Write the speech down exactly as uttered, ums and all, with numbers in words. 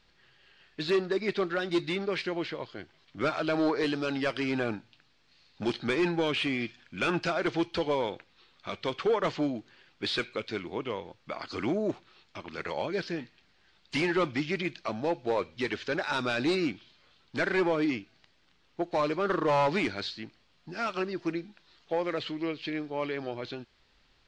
زندگیتون رنگ دین داشته باشه آخه. و علموا علما یقینا، مطمئن باشید، لن تعرفوا التقی حتی تعرفوا بسبقة الهدى بعقلوه، عقل رعایت. دین را بگیرید اما با گرفتن عملی، نه روایی. و غالبا راوی هستیم، نقل میکنیم قال رسول الله چنین، قال امام حسن.